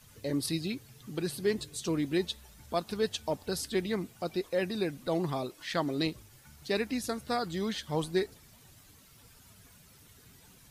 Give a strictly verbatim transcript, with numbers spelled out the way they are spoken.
M C जी, Brisbane story bridge, Perth विच Optus stadium ਅਤੇ Adelaide town hall शामिल ने। Charity संस्था ज्यूश हाउस के